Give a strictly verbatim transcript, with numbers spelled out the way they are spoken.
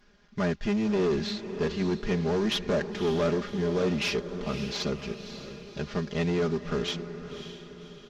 My opinion is that he would pay more respect to a letter from your ladyship upon this subject than from any other person.